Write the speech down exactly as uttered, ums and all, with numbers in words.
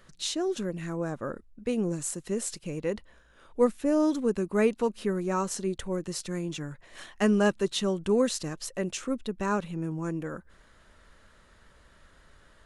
Children, however, being less sophisticated, were filled with a grateful curiosity toward the stranger, and left the chill doorsteps and trooped about him in wonder.